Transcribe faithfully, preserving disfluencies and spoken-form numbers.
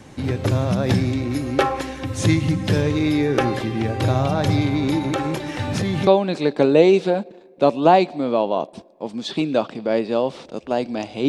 Koninklijke leven, dat lijkt me wel wat. Of misschien dacht je bij jezelf, dat lijkt me heel